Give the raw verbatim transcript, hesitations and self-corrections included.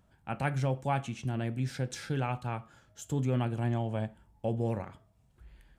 a także opłacić na najbliższe trzy lata studio nagraniowe Obora.